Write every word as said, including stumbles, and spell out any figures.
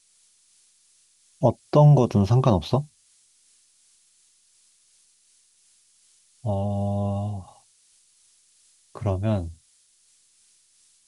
어떤 거든 상관없어? 어, 그러면